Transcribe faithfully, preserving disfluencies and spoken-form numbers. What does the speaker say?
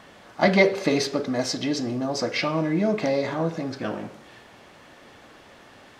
I get Facebook messages and emails like, Sean, are you okay? How are things going?